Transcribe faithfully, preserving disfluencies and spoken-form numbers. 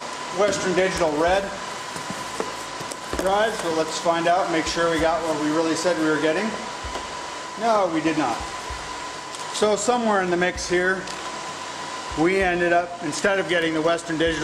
Western Digital red drive, so let's find out, make sure we got what we really said we were getting. No, we did not. So somewhere in the mix here, we ended up, instead of getting the Western Digital